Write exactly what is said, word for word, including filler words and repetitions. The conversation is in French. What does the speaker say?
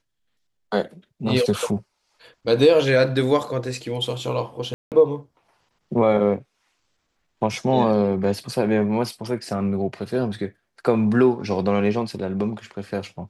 Ouais. Non, Et, c'était fou. bah, d'ailleurs, j'ai hâte de voir quand est-ce qu'ils vont sortir leur prochain album, hein. Ouais, ouais, ouais. Franchement, Et- euh, bah, c'est pour ça, mais moi, c'est pour ça que c'est un de mes groupes préférés, parce que c'est comme Blow, genre dans la légende, c'est l'album que je préfère, je crois.